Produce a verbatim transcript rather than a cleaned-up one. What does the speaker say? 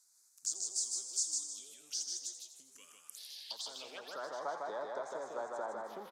So, zurück zu Jürgen Schmidt-Huber. Auf seiner Website schreibt er, dass er seit seinem